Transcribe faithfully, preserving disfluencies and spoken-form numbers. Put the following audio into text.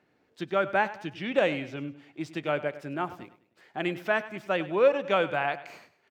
To go back to Judaism is to go back to nothing. And in fact, if they were to go back,